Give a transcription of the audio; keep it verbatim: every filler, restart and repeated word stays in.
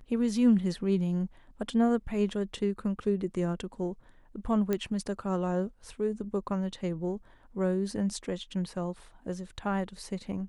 He resumed his reading, but another page or two concluded the article, upon which Mister Carlyle threw the book on the table, rose and stretched himself, as if tired of sitting.